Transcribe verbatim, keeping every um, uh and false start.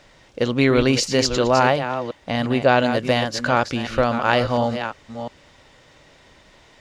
It'll be released this July, and we got an advance copy from iHome